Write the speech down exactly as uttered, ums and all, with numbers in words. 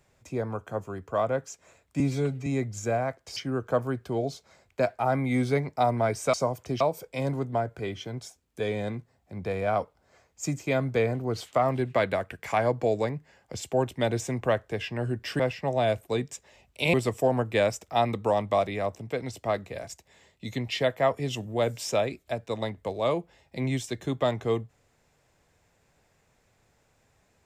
T M recovery products. These are the exact tissue recovery tools that I'm using on my soft tissue shelf and with my patients day in and day out. C T M Band was founded by Doctor Kyle Bowling, a sports medicine practitioner who treats professional athletes and was a former guest on the Brawn Body Health and Fitness podcast. You can check out his website at the link below and use the coupon code